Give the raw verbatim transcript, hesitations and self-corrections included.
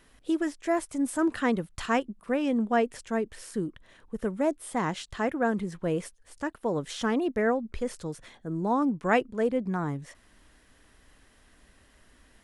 He was dressed in some kind of tight gray and white striped suit, with a red sash tied around his waist, stuck full of shiny-barreled pistols and long, bright-bladed knives.